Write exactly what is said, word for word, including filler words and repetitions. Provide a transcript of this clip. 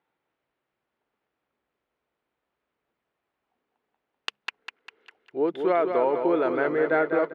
Wotua dɔwɔƒe le memi dzraɖo.